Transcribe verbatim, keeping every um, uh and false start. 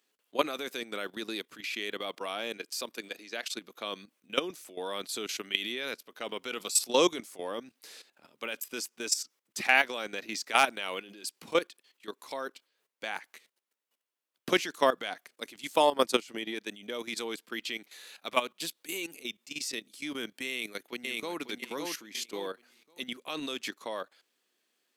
One other thing that I really appreciate about Brian, it's something that he's actually become known for on social media. It's become a bit of a slogan for him, uh, but it's this this tagline that he's got now, and it is "Put your cart back." Put your cart back. Like, if you follow him on social media, then you know he's always preaching about just being a decent human being. Like, when you go to the grocery store and you unload your car,